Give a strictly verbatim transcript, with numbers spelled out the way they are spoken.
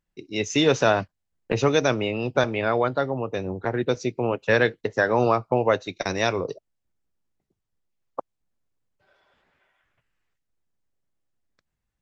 Y, y sí, o sea, eso que también, también aguanta como tener un carrito así como chévere, que sea como más como para chicanearlo ya.